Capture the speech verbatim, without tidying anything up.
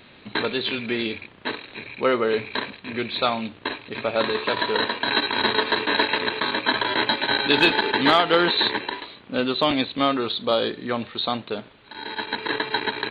but this would be very very good sound if I had a capture. This is Murders. Uh, the song is Murders by John Frusciante.